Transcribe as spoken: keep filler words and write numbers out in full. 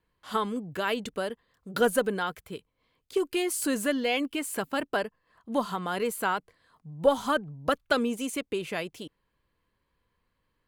हम गाइड पर गज़बनाक थे क्योंकि स्विट्ज़रलैंड के सफर पर वो हमारे साथ बहुत बदतमीज़ी से पेश आई थी।